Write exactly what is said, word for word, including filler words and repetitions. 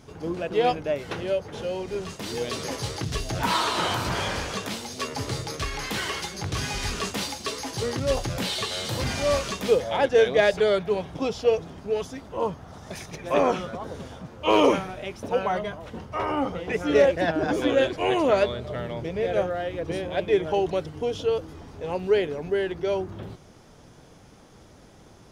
Move like the yep. win today. Yep, shoulders. Win. Bring it up. Bring it up. Look, I just got done doing push-ups. You want to see? Oh. Uh, external. Oh my God. Uh, you see that? You see that? Uh, internal. Been in there. Right. I did a whole bunch of push-ups, and I'm ready. I'm ready to go.